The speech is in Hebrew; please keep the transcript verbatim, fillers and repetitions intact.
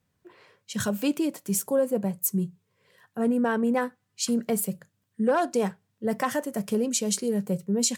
שחוויתי את התסכול הזה בעצמי. אבל אני מאמינה שאם עסק לא יודע לקחת את הכלים שיש לי לתת במשך